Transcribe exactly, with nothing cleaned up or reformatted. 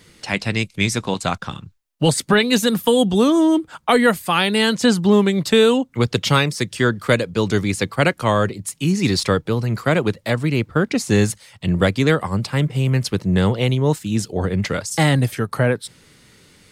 Titanic Musical dot com. Well, spring is in full bloom. Are your finances blooming too? With the Chime Secured Credit Builder Visa credit card, it's easy to start building credit with everyday purchases and regular on-time payments with no annual fees or interest. And if your credit's